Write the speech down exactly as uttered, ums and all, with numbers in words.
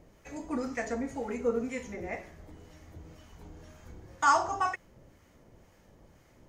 उकडून त्याच्या मी फोडी करून घेतलेल्या आहेत. पाव कपा